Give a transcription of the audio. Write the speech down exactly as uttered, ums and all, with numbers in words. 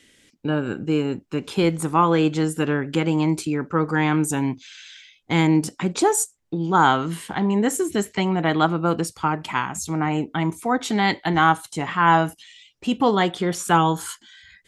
the the the kids of all ages that are getting into your programs. And and I just love, I mean, this is this thing that I love about this podcast. When I I'm fortunate enough to have people like yourself